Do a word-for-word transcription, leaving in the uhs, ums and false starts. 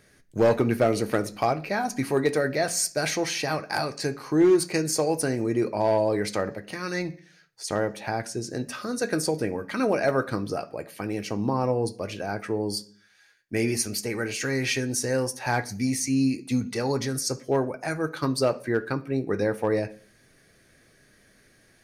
Welcome to Founders and Friends podcast. Before we get to our guests, special shout out to Cruise Consulting. We do all your startup accounting, startup taxes, and tons of consulting work, kind of whatever comes up, like financial models, budget actuals, maybe some state registration, sales tax, V C, due diligence support, whatever comes up for your company, we're there for you.